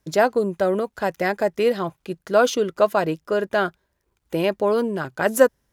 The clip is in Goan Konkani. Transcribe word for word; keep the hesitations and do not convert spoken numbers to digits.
म्हज्या गुंतवणूक खात्यांखातीर हांव कितलो शुल्क फारीक करतां तें पळोवन नाकाच जाता.